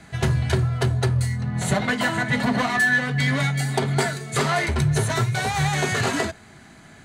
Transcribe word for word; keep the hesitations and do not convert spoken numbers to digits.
Samba jaxate ku ko am loo di wax